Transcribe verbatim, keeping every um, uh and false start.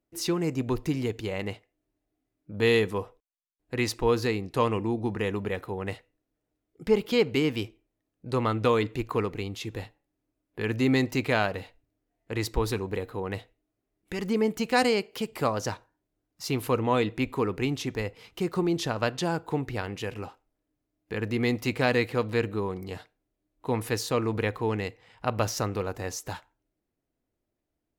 di bottiglie piene. «Bevo», rispose in tono lugubre l'ubriacone. «Perché bevi?» domandò il piccolo principe. «Per dimenticare», rispose l'ubriacone. «Per dimenticare che cosa?» si informò il piccolo principe, che cominciava già a compiangerlo. «Per dimenticare che ho vergogna», confessò l'ubriacone abbassando la testa.